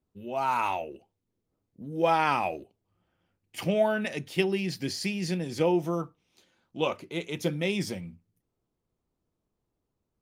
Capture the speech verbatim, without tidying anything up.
Wow. Wow. Torn Achilles. The season is over. Look, it, it's amazing.